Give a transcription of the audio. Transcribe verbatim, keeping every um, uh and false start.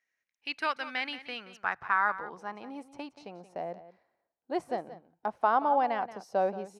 He taught them many things by parables, and in his teaching said, "Listen, a farmer went out to sow his